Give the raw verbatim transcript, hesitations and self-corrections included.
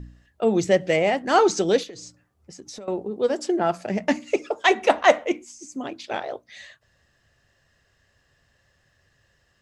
Oh, was that bad? No, it was delicious. I said, so, well, that's enough. I, I, oh my God, this is my child.